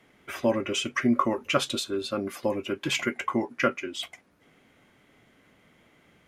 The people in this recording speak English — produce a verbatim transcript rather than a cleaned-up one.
Florida Supreme Court justices and Florida District Court judges.